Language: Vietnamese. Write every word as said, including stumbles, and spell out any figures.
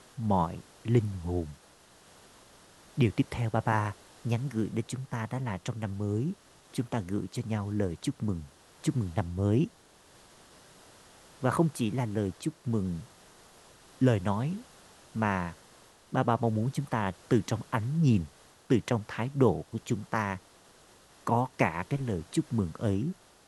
mọi linh hồn. Điều tiếp theo ba ba nhắn gửi đến chúng ta đó là trong năm mới, chúng ta gửi cho nhau lời chúc mừng, chúc mừng năm mới. Và không chỉ là lời chúc mừng, lời nói, mà ba ba mong muốn chúng ta từ trong ánh nhìn, từ trong thái độ của chúng ta có cả cái lời chúc mừng ấy